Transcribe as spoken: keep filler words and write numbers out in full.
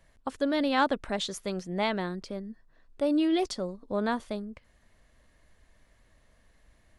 Of the many other precious things in their mountain, they knew little or nothing.